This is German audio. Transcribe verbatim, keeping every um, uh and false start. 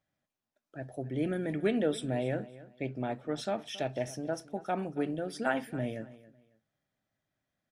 Bei Problemen mit Windows Mail rät Microsoft stattdessen das Programm Windows Live Mail.